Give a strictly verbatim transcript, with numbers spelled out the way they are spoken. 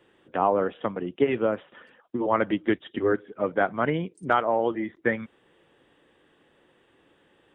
dollar somebody gave us. We want to be good stewards of that money. Not all of these things